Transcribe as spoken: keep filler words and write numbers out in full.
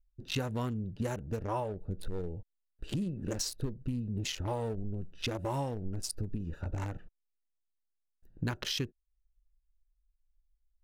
جوان گرد راه تو، پیر است و بی نشان و جوان است و بی خبر. نقش